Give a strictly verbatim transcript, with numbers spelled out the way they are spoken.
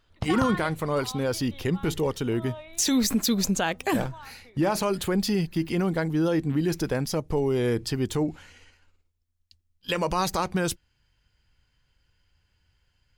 Endnu en gang fornøjelsen af at sige kæmpe stort tillykke. Tusind, tusind tak. Ja. Jeres hold tyve gik endnu en gang videre i Den Vildeste Danser på øh, T V to. Lad mig bare starte med at